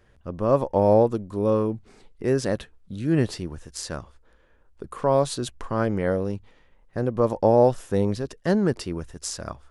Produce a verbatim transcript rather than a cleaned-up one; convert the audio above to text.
Above all, the globe is at unity with itself. The cross is primarily and above all things at enmity with itself.